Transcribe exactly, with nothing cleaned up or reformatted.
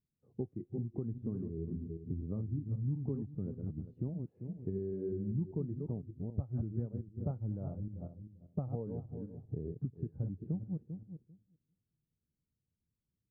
Ok, nous connaissons les, les évangiles, nous connaissons la tradition, euh, nous connaissons par le verbe, par la, la parole, euh, toutes ces traditions.